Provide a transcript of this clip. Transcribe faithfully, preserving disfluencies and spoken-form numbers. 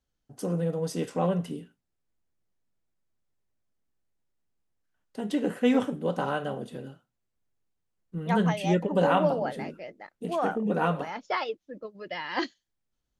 做的那个东西出了问题。但这个可以有很多答案呢，我觉得。嗯，那你直接要还原，他公布答案吧，会问我我觉得，哪个答案？你直接我公布答案吧。我我要下一次公布答案。